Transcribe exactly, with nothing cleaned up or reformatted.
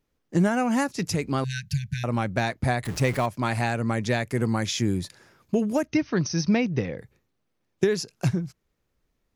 And I don't have to take my laptop out of my backpack or take off my hat or my jacket or my shoes. Well, what difference is made there? There's